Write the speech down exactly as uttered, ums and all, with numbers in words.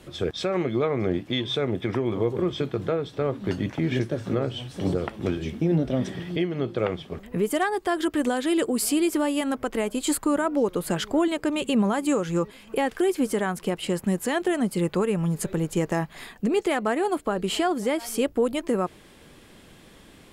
Самый главный и самый тяжелый вопрос – это доставка детишек в наш да, музей. Именно транспорт. Именно транспорт. Ветераны также предложили усилить военно-патриотическую работу со школьниками и молодежью и открыть ветеранские общественные центры на территории муниципалитета. Дмитрий Оборенов пообещал взять все поднятые вопросы